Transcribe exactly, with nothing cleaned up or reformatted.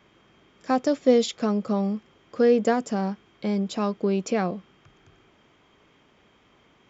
Cuttlefish Kang Kong Kueh Dadar and Char Kway Teow